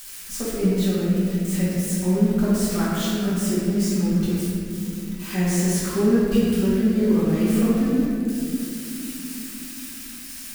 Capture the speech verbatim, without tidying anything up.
Self-injury has its own construction and sickness motive. Has the school been driven you away from them?